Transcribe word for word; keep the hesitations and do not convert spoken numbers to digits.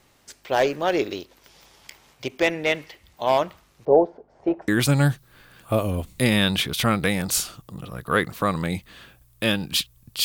primarily dependent on those six ears in her. Uh-oh. And she was trying to dance, like right in front of me. And she,